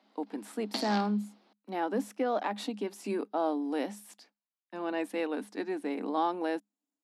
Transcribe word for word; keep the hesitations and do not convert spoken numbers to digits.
open sleep sounds. Now this skill actually gives you a list. And when I say list, it is a long list